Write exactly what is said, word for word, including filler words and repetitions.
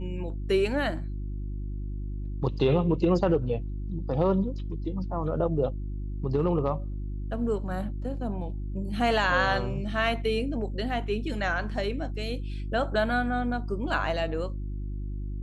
Một tiếng à? Một tiếng à? Một tiếng sao được nhỉ? Phải hơn chứ, một tiếng sao nữa đông được? Một tiếng đông được không? Đông được mà, tức là một hay là ờ. hai tiếng, từ một đến hai tiếng, chừng nào anh thấy mà cái lớp đó nó nó nó cứng lại là được.